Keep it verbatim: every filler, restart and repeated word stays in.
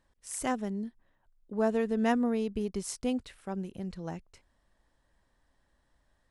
seven. Whether the memory be distinct from the intellect.